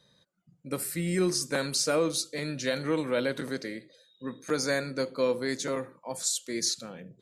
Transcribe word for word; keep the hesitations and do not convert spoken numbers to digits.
The fields themselves in general relativity represent the curvature of spacetime.